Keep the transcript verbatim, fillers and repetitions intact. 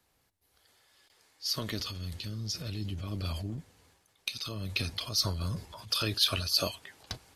cent quatre-vingt-quinze allée du Barbaroux, quatre-vingt-quatre, trois cent vingt, Entraigues-sur-la-Sorgue